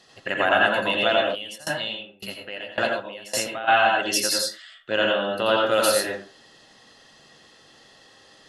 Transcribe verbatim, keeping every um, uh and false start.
Preparan la comida, claro, piensan en que esperan que la comida sepa deliciosa, pero no todo el proceso.